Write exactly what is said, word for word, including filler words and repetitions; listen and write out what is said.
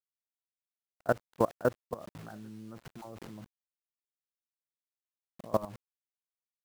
أسوأ أسوأ من نصف موسمه. اه